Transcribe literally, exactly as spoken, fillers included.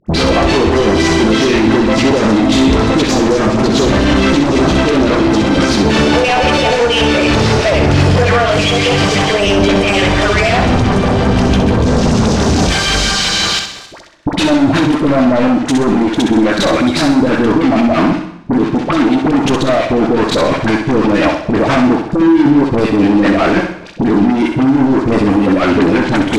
한국과 나온 구월 이십일일에서 이상 대적을 만남 그리고 북한 인권조사 보고서 발표 내용 그리고 한국 통일부 대변인의 말 그리고 미 국무부 대변인의 말 등을